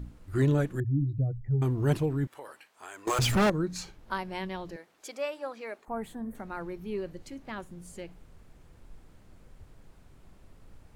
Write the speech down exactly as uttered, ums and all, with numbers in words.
Greenlight Reviews dot com Rental Report. I'm Les Roberts. I'm Ann Elder. Today you'll hear a portion from our review of the two thousand six